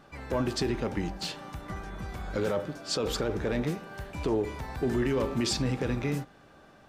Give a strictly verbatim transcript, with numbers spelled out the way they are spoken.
पौंडीचेरी का बीच। अगर आप सब्सक्राइब करेंगे तो वो वीडियो आप मिस नहीं करेंगे।